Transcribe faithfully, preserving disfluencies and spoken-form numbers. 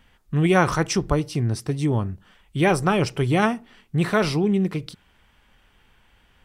Ну, я хочу пойти на стадион. Я знаю, что я не хожу ни на какие...